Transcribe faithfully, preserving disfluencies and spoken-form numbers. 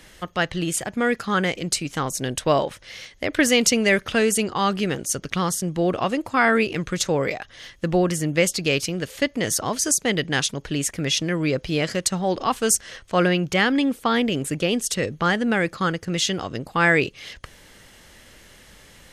by police at Marikana in two thousand twelve. They're presenting their closing arguments at the Claassen Board of Inquiry in Pretoria. The board is investigating the fitness of suspended National Police Commissioner Riah Phiyega to hold office following damning findings against her by the Marikana Commission of Inquiry.